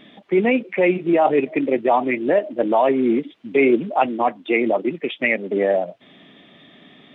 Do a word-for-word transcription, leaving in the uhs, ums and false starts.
பிணை கைதியாக இருக்கின்ற ஜாமீன்ல the law is bail and not jail அப்படின்னு கிருஷ்ணய்யனுடைய